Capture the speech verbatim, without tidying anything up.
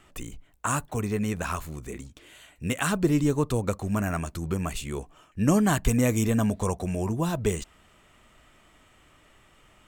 ti akorire nĩ thahabu theri. Nĩ ambĩrĩirie gũtonga kumana na matumbĩ macio, no nake nĩ agĩire na mũkoroko mũru wa mbeca.